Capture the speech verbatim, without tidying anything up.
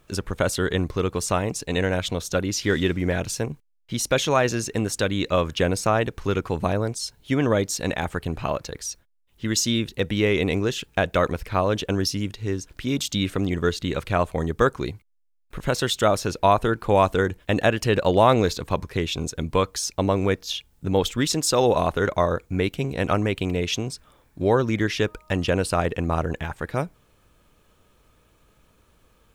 is a professor in political science and international studies here at U W-Madison. He specializes in the study of genocide, political violence, human rights, and African politics. He received a B A in English at Dartmouth College and received his P H D from the University of California, Berkeley. Professor Strauss has authored, co-authored, and edited a long list of publications and books, among which the most recent solo authored are Making and Unmaking Nations, War, Leadership, and Genocide in Modern Africa.